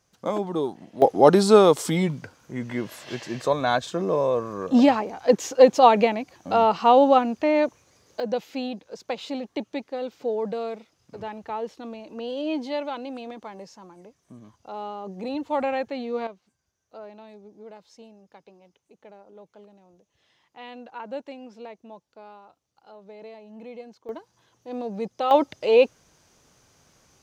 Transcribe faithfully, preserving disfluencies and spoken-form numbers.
ఇప్పుడు what is the feed you give? It's it's all natural or yeah yeah it's it's organic. mm. uh, how ante uh, the feed especially typical fodder దానికి కావాల్సిన major అన్నీ మేమే పండిస్తామండి. Green fodder అయితే you have you know you would have seen cutting it ఇక్కడ లోకల్గానే ఉంది. And other things like మొక్క వేరే ingredients కూడా మేము వితౌట్ ఏ